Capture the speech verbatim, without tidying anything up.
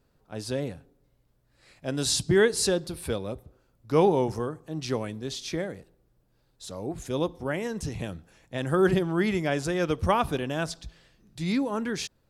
Isaiah. And the Spirit said to Philip, go over and join this chariot. So Philip ran to him and heard him reading Isaiah the prophet and asked, do you understand